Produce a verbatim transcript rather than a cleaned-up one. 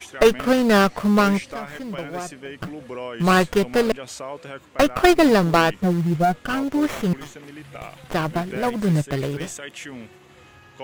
ꯑꯩꯈꯣꯏꯅ ꯈꯨꯃꯥꯡ ꯆꯥꯎꯁꯤꯟꯕ ꯃꯥꯔꯀꯦꯠꯇ ꯑꯩꯈꯣꯏꯒ ꯂꯝꯕꯥ ꯇꯧꯔꯤꯕ ꯀꯥꯡꯕꯨꯁꯤꯡ ꯆꯥꯕ ꯂꯧꯗꯨꯅꯇ ꯂꯩꯔꯦ